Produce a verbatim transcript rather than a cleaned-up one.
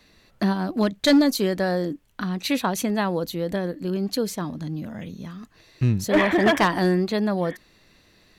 呃，我真的觉得啊、呃，至少现在我觉得刘云就像我的女儿一样，嗯，所以我很感恩，真的我。